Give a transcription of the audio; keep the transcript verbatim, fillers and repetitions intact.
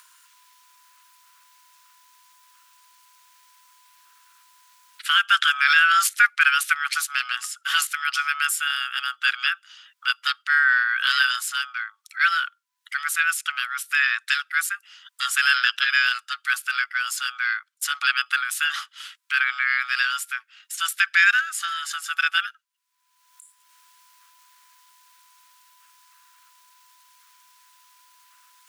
Fíjate que no la he visto, pero he visto muchos memes. He visto muchos memes en internet de Topper ella diciendo, hola, ¿cómo sabes que me gusta tal cosa? No sé la cara del Topper está loco diciendo, simplemente lo sé, pero no, no la he visto. ¿Sos de Pedro? ¿Sos de Tratana?